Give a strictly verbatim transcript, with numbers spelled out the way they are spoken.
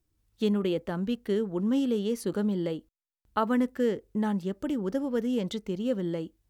என்னுடைய தம்பிக்கு உண்மையிலேயே சுகமில்லை, அவனுக்கு நான் எப்படி உதவுவது என்று தெரியவில்லை.